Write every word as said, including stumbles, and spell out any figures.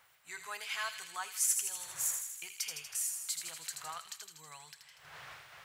You're going to have the life skills it takes to be able to go out into the world